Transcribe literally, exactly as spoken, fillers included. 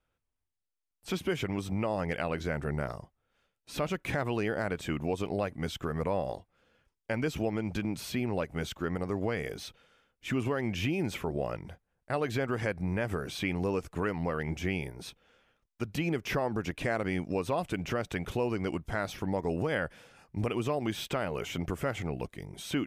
Suspicion was gnawing at Alexandra now. Such a cavalier attitude wasn't like Miss Grimm at all. And this woman didn't seem like Miss Grimm in other ways. She was wearing jeans for one. Alexandra had never seen Lilith Grimm wearing jeans. The dean of Charmbridge Academy was often dressed in clothing that would pass for Muggle wear, but it was always stylish and professional looking, suit